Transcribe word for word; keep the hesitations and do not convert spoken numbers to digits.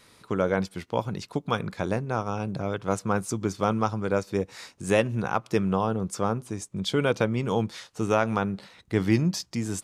gar nicht besprochen. Ich gucke mal in den Kalender rein. David, was meinst du, bis wann machen wir das? Wir senden ab dem neunundzwanzigsten Ein schöner Termin, um zu sagen, man gewinnt dieses